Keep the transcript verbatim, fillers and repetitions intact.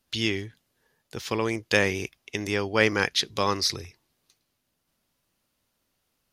debut the following day in the away match at Barnsley.